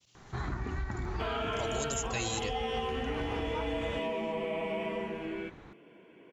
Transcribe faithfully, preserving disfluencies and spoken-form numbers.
Погода в Каире.